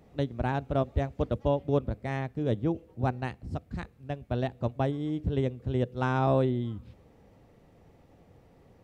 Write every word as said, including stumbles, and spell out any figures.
ในจำรานพร้อมแจงพุทธโปบุญประกาคืออายุวันณะสักขะนั่งไปแล้วก็ใบเคลียงเคลียดลอย